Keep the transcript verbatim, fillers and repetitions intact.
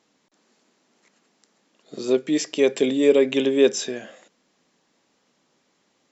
записки отельера гельвеция